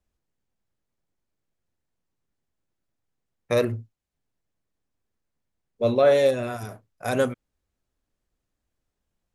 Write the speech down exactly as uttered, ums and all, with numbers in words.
حلو. والله آه، انا